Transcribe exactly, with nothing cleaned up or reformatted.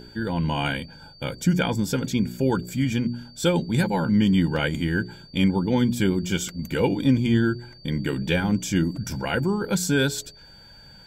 Here on my uh, two thousand seventeen Ford Fusion. So we have our menu right here, and we're going to just go in here and go down to driver assist.